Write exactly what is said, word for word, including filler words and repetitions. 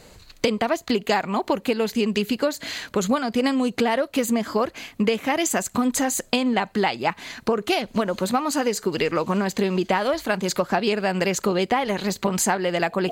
tentaba explicar, ¿no?, por qué los científicos, pues bueno, tienen muy claro que es mejor dejar esas conchas en la playa. ¿Por qué? Bueno, pues vamos a descubrirlo con nuestro invitado. Es Francisco Javier de Andrés Coveta, él es responsable de la colección